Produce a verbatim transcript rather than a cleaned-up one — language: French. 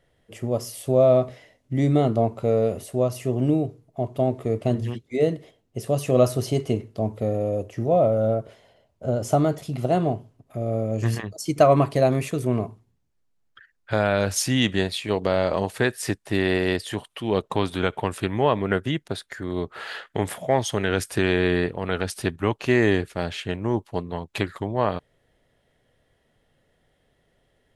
Tu vois, soit l'humain, donc euh, soit sur nous en tant que- Mhm. qu'individuel, et soit sur la société. Donc, euh, tu vois, euh, euh, ça m'intrigue vraiment. Euh, je ne sais Mhm. pas si tu as remarqué la même chose ou non. Euh, si, bien sûr. Bah, en fait, c'était surtout à cause de la confinement, à mon avis, parce que en France, on est resté, on est resté bloqué, enfin, chez nous pendant quelques mois.